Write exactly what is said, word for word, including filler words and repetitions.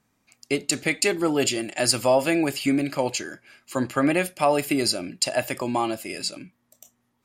It depicted religion as evolving with human culture, from primitive polytheism to ethical monotheism.